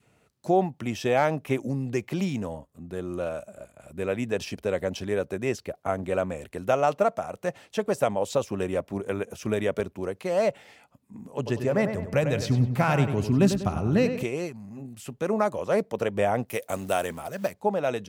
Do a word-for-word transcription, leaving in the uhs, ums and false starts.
complice anche un declino del, della leadership della cancelliera tedesca Angela Merkel. Dall'altra parte c'è questa mossa sulle, riapur- sulle riaperture, che è oggettivamente un prendersi un carico sulle spalle che per una cosa che potrebbe anche andare male. Beh, come la legge